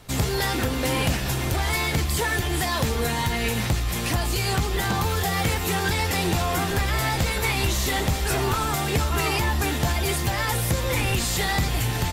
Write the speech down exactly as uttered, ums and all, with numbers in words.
Remember me when it turns out right, 'cause you know that if you live in your imagination, tomorrow you'll be everybody's fascination.